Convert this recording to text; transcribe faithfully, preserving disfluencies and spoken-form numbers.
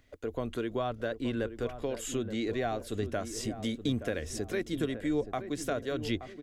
per quanto riguarda il percorso di rialzo dei tassi di interesse. Tra i titoli più acquistati oggi